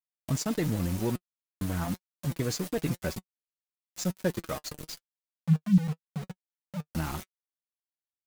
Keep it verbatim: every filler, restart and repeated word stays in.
On Sunday morning we'll come round and give us a wedding present. Some photographs of us. Now,